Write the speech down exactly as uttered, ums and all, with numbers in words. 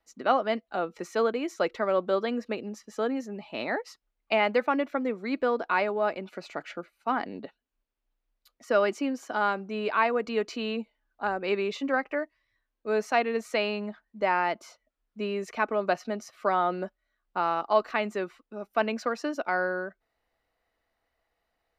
development of facilities like terminal buildings, maintenance facilities, and hangars. And they're funded from the Rebuild Iowa Infrastructure Fund. So it seems um, the Iowa D O T um, aviation director was cited as saying that these capital investments from uh, all kinds of funding sources are